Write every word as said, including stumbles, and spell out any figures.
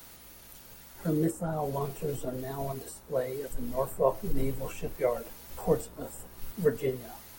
Her missile launchers are now on display at the Norfolk Naval Shipyard, Portsmouth, Virginia.